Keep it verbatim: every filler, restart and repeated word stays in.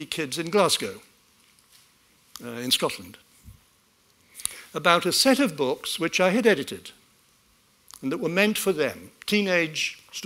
kids in Glasgow, uh, in Scotland, about a set of books which I had edited and that were meant for them, teenage